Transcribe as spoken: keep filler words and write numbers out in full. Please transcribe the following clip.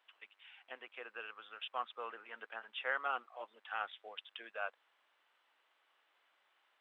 indicated that it was the responsibility of the independent chairman of the task force to do that.